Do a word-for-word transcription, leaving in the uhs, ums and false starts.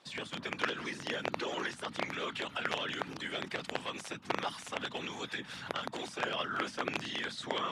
Sur ce thème de la Louisiane, dans les starting blocks, elle aura lieu du vingt-quatre au vingt-sept mars avec en nouveauté un concert le samedi soir.